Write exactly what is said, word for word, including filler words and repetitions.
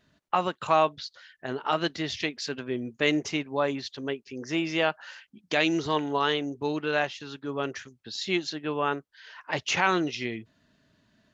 other clubs and other districts that have invented ways to make things easier. Games online, Balderdash is a good one, Trivial Pursuit's a good one. I challenge you